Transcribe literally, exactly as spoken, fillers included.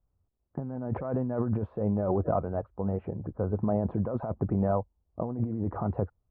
And then I try to never just say no without an explanation, because if my answer does have to be no, I want to give you the context